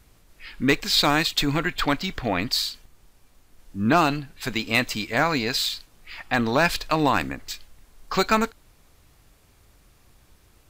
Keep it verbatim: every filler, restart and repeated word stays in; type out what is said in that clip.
Make the size two hundred twenty points, none for the anti-alias, and left alignment. Click on the